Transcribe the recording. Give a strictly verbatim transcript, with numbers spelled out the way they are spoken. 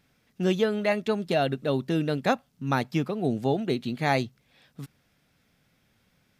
Người dân đang trông chờ được đầu tư nâng cấp mà chưa có nguồn vốn để triển khai.